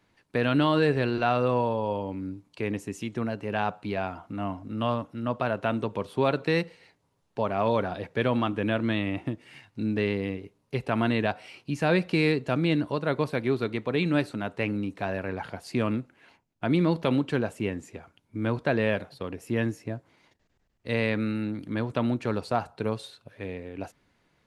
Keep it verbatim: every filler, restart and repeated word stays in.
pero no desde el lado mm, que necesite una terapia, no, no, no para tanto por suerte, por ahora. Espero mantenerme de esta manera. Y sabes que también otra cosa que uso, que por ahí no es una técnica de relajación, a mí me gusta mucho la ciencia, me gusta leer sobre ciencia. Em, me gustan mucho los astros, eh, las